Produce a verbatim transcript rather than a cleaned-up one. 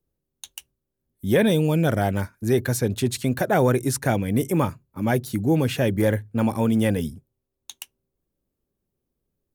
Yanayin wannan rana zai kasance cikin kaɗawar iska mai ni'ima a maki goma sha biyar na ma'aunin yanayi.